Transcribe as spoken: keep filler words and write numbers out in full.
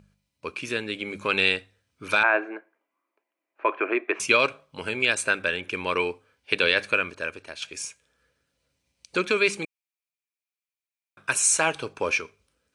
با کی زندگی میکنه، وزن، فاکتورهای بسیار مهمی هستن برای اینکه ما رو هدایت کنن به طرف تشخیص. دکتر ویس میگه از سر تا پاشو